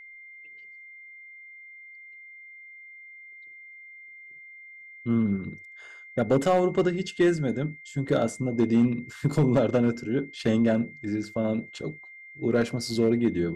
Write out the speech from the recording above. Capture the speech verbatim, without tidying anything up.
Hmm. Ya Batı Avrupa'da hiç gezmedim. Çünkü aslında dediğin konulardan ötürü Schengen vizesi falan çok uğraşması zor geliyor